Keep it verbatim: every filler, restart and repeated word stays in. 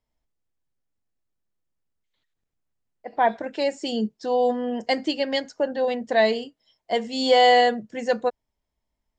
Epá, porque é assim, tu hum, antigamente quando eu entrei havia, por exemplo,